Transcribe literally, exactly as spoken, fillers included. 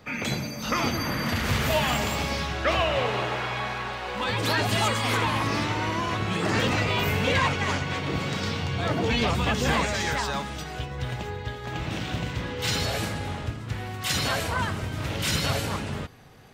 yourself.